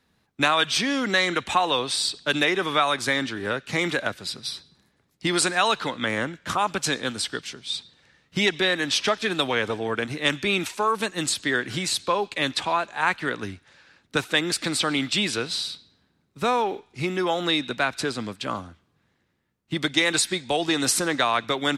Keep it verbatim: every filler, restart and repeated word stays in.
Now a Jew named Apollos, a native of Alexandria, came to Ephesus. He was an eloquent man, competent in the scriptures. He had been instructed in the way of the Lord, and, and being fervent in spirit, he spoke and taught accurately the things concerning Jesus, though he knew only the baptism of John. He began to speak boldly in the synagogue, but when